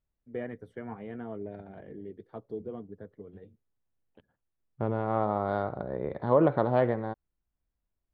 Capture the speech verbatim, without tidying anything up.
يعني تسوية معينة، ولا اللي بيتحط قدامك بتاكله، ولا ايه؟ انا هقول لك على حاجه. انا